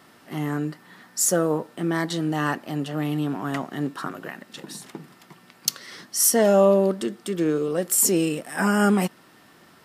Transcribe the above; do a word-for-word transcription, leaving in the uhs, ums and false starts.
And so imagine that in geranium oil and pomegranate juice. So, do do do. Let's see. Um, I